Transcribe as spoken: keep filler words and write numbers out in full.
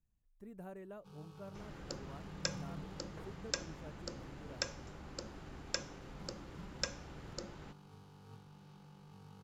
त्रिधारेला ओंकारनाथ भगवान नामे सिद्ध पुरुषाचे मंदिर आहे.